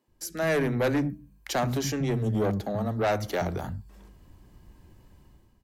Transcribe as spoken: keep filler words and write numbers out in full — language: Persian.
اسم نیاریم ولی چند تاشون یه میلیارد تومان هم رد کردن.